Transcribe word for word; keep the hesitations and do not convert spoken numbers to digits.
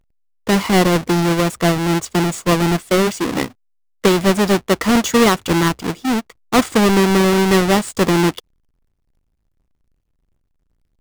the head of the U S government's Venezuelan Affairs Unit. They visited the country after Matthew Heath, a former Marine arrested in the